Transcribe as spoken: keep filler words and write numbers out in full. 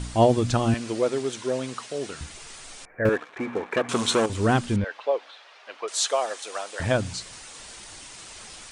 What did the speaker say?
All the time, the weather was growing colder. Eric's people kept themselves wrapped in their cloaks and put scarves around their heads.